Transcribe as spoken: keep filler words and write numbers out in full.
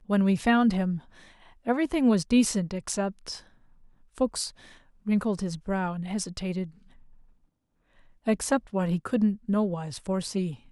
when we found him, everything was decent except... Fuchs wrinkled his brow and hesitated. Except what he couldn't nowise foresee.